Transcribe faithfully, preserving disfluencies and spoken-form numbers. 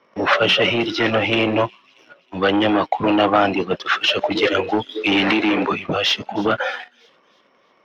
ubufasha hirya no hino mu banyamakuru n'abandi badufasha kugira ngo iyi ndirimbo ibashe kuba